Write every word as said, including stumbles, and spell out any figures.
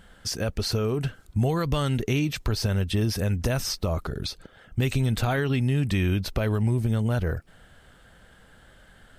This episode, moribund age percentages and death stalkers, making entirely new dudes by removing a letter.